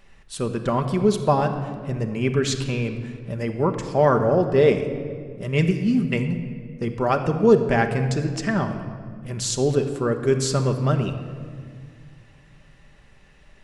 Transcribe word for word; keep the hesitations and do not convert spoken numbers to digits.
So the donkey was bought, and the neighbors came, and they worked hard all day. And in the evening, they brought the wood back into the town and sold it for a good sum of money.